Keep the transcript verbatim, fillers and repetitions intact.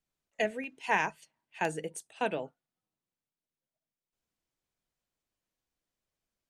Every path has its puddle.